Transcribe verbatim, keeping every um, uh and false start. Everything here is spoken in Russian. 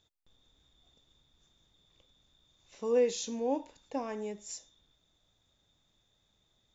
флешмоб танец